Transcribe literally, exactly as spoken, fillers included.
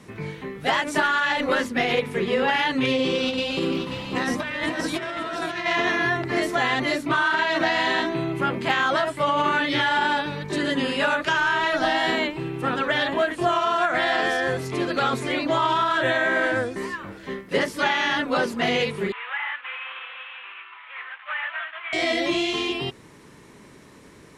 That sign was made for you and me. This land is your land, this land is my land. From California to the New York Island, from the redwood forest to the Gulf Stream waters, this land was made for you and me.